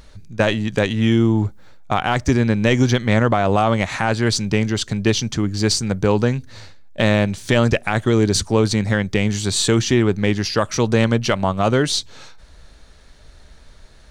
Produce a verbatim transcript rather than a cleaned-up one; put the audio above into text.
that you, that you uh, acted in a negligent manner by allowing a hazardous and dangerous condition to exist in the building and failing to accurately disclose the inherent dangers associated with major structural damage, among others.